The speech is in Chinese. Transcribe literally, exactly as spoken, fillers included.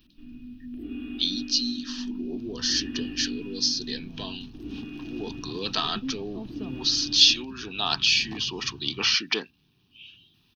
敌击弗罗沃市镇是俄罗斯联邦沃格达州乌斯丘日纳区所属的一个市镇。